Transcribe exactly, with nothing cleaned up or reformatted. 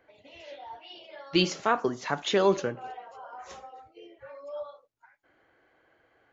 These families have children.